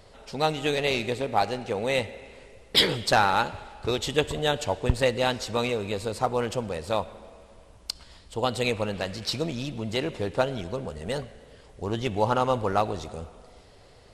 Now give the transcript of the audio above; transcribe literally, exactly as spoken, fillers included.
중앙지정위원회 의결서를 받은 경우에 자, 그 취득증량 적금세에 대한 지방의 의결서 사본을 첨부해서 소관청에 보낸다든지 지금 이 문제를 별표하는 이유가 뭐냐면 오로지 뭐 하나만 보려고 지금